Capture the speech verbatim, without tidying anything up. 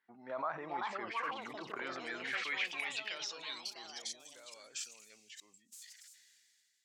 Me amarrei me muito, amarrei, foi muito, muito preso mesmo. E foi tipo uma indicação mesmo, que eu vi em algum lugar, eu acho, não lembro onde que eu vi.